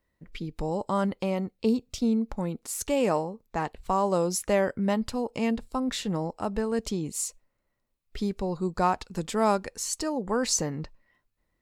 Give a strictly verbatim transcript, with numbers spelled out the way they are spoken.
people on an eighteen-point scale that follows their mental and functional abilities. People who got the drug still worsened,